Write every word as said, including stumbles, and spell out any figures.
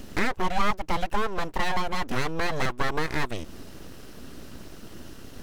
આ ફરિયાદ ટેલિકોમ મંત્રાલયના ધ્યાનમાં લાવવામાં આવી.